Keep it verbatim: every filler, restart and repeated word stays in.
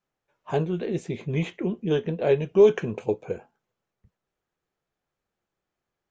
Handelt es sich nicht um irgendeine Gurkentruppe?